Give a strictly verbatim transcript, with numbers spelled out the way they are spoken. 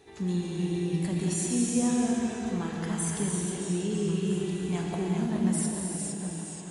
Ny katesy dia mahakasika ny hoe ny ankohonana sy